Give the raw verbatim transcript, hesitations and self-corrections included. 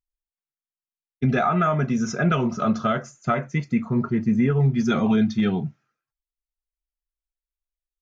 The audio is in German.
In der Annahme dieses Änderungsantrags zeigt sich die Konkretisierung dieser Orientierung.